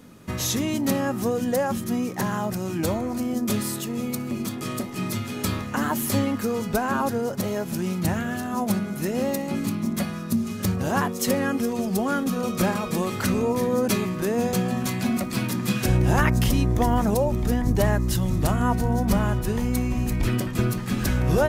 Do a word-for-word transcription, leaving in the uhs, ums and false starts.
She never left me out alone in the street. I think about her every now and then. I tend to wonder about what could have been. I keep on hoping that tomorrow might be a